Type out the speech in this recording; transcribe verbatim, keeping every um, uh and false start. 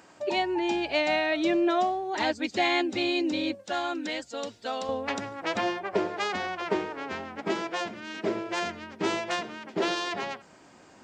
in the air, you know, as we stand beneath the mistletoe.